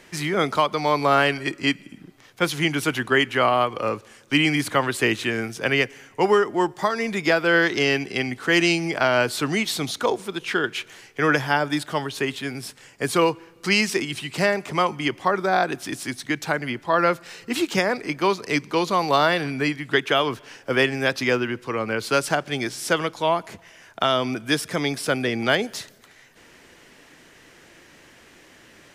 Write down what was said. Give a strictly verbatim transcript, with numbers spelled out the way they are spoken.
you and caught them online. It, it, Pastor Fahim does such a great job of leading these conversations. And again, well, we're, we're partnering together in, in creating uh, some reach, some scope for the church in order to have these conversations. And so please, if you can, come out and be a part of that. It's, it's, it's a good time to be a part of. If you can, it goes, it goes online, and they do a great job of, of editing that together to be put on there. So that's happening at seven o'clock um, this coming Sunday night.